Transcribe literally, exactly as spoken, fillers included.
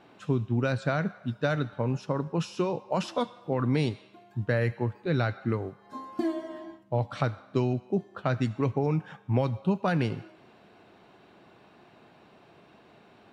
দুরাচার পিতার ধন সর্বস্ব অসৎ কর্মে ব্যয় করতে লাগল। অখাদ্য কুখ্যাতি গ্রহণ, মদ্যপানে